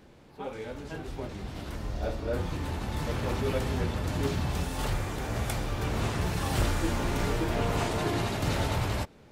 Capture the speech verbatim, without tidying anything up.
Sorry, I missed this one. That's right. That's what you like to get.